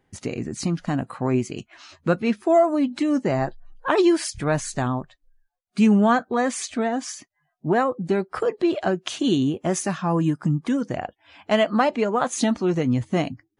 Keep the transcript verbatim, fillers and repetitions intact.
these days. It seems kind of crazy. But before we do that, are you stressed out? Do you want less stress? Well, there could be a key as to how you can do that. And it might be a lot simpler than you think.